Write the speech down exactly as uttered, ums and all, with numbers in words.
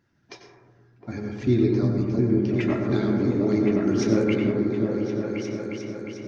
I have a feeling I'll be able to track down the away research.